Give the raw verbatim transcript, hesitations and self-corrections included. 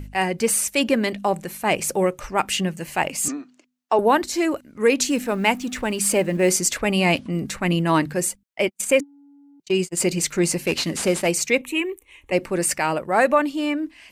a disfigurement of the face or a corruption of the face. Mm. I want to read to you from Matthew twenty-seven, verses twenty-eight and twenty-nine, because it says Jesus at his crucifixion, it says they stripped him, they put a scarlet robe on him,